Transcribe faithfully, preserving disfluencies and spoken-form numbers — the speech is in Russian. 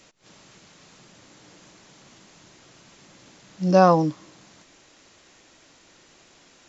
даун